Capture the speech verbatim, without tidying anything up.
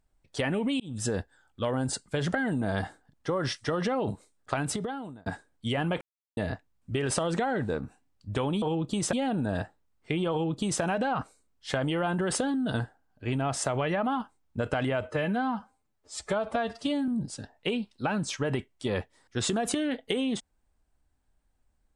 Keanu Reeves, Lawrence Fishburne, George Giorgio, Clancy Brown, Ian McKellen, Bill Skarsgård, Doni Sayen, Hiroki Sanada, Shamir Anderson, Rina Sawayama, Natalia Tena, Scott Adkins et Lance Reddick. Je suis Mathieu et